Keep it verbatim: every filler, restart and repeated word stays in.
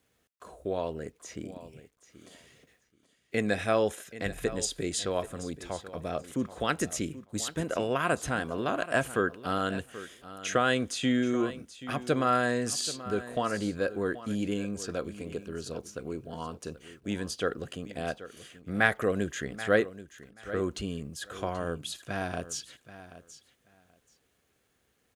quality. quality. In the health In and the fitness health space, so often we talk so about food quantity. Food we spend a lot of time, a lot of effort on trying to optimize the quantity that we're eating so that we can get the results that we want. And we even start looking at macronutrients, right? Proteins, carbs, fats.